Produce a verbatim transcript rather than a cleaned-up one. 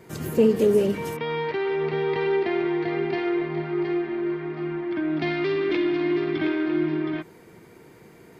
fade away.